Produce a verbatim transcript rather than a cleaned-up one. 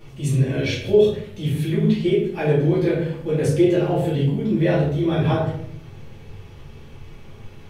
diesen äh, Spruch, die Flut hebt alle Boote, und das gilt dann auch für die guten Werte, die man hat.